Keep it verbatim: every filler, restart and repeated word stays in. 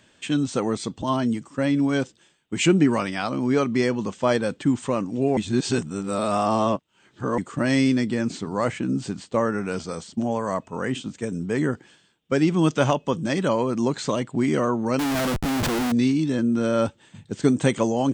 that we're supplying Ukraine with. We shouldn't be running out of them. We ought to be able to fight a two-front war. This is the uh, Ukraine against the Russians. It started as a smaller operation. It's getting bigger. But even with the help of NATO, it looks like we are running out of things that we need, and uh, it's going to take a long